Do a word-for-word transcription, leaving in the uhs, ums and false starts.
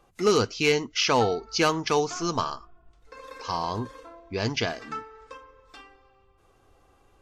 乐天授江州司马，唐·元稹。